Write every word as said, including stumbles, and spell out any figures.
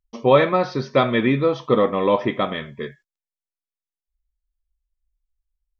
Los poemas están medidos cronológicamente.